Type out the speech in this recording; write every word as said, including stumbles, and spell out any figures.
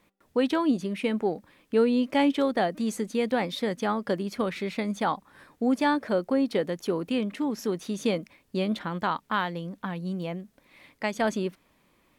维州已经宣布，由于该州的第四阶段社交隔离措施生效，无家可归者的酒店住宿期限延长到二零二一年。该消息